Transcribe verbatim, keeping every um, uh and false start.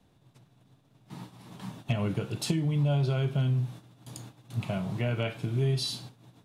Now we've got the two windows open. Okay, we'll go back to this.